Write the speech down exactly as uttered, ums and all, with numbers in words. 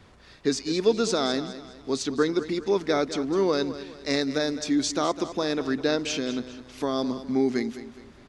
His evil design was to bring the people of God to ruin and then to stop the plan of redemption from moving